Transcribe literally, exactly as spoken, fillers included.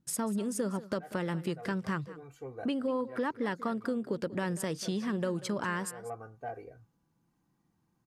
Sau những giờ học tập và làm việc căng thẳng, Bingo Club là con cưng của tập đoàn giải trí hàng đầu châu Á.